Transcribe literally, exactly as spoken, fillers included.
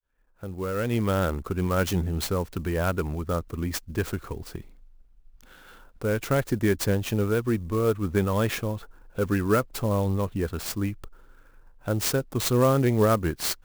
and where any man could imagine himself to be Adam without the least difficulty. They attracted the attention of every bird within eyeshot, every reptile not yet asleep, and set the surrounding rabbits